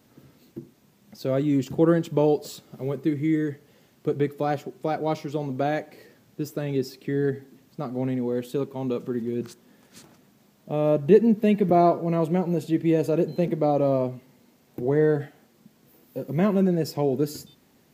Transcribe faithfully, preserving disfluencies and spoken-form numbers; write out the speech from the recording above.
So I used quarter inch bolts. I went through here, put big flash, flat washers on the back. This thing is secure. It's not going anywhere. Siliconed up pretty good. Uh, didn't think about, when I was mounting this G P S, I didn't think about uh, where, uh, mounting in this hole. This